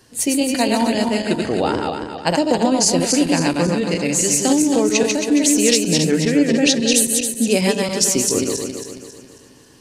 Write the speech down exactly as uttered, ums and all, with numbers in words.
Cilin kalon edhe këprua. Ata pohojnë se frika nga përmbytjet ekziston, por që qoftë mirësisht me ndërhyrje të bashkisë, ndjehen të sigurt.